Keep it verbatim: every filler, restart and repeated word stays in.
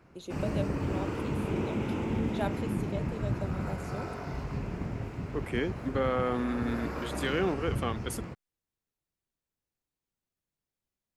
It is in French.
et j'ai pas de plans précis, donc j'apprécierais tes recommandations. Ok, bah, hum, je dirais en vrai, enfin, bah, ça